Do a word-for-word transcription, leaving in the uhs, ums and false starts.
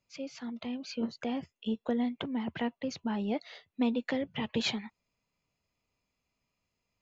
Is sometimes used as equivalent to malpractice by a medical practitioner.